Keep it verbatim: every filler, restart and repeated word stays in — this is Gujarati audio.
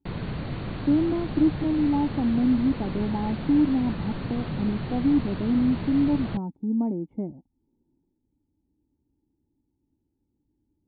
તેમના કૃષ્ણલીલા સંબંધી પદોમાં સૂરના ભક્ત અને કવિ હૃદયની સુંદર ઝાંખી મળે છે.